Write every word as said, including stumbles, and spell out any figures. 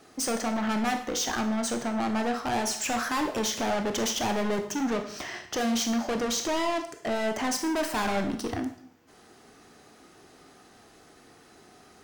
سلطان محمد بشه، اما سلطان محمد خوارزمشاه خلعش کرد و به جاش جلال الدین رو جانشین خودش کرد، تصمیم به فرار میگیرن.